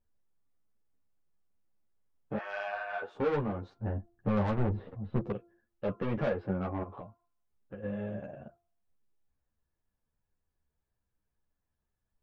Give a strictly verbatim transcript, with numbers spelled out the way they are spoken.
ええ、そうなんですね。いや初めて知りました。ちょっとやってみたいですね、なかなか。ええ